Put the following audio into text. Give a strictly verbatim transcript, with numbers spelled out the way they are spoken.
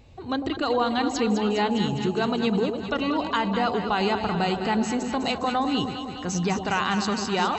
Menteri Keuangan Sri Mulyani juga menyebut perlu ada upaya perbaikan sistem ekonomi, kesejahteraan sosial,